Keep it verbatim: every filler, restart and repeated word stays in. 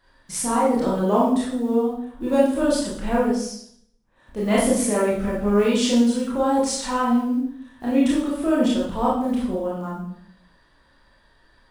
Decided on a long tour, we went first to Paris. The necessary preparations required time, and we took a furnished apartment for one month.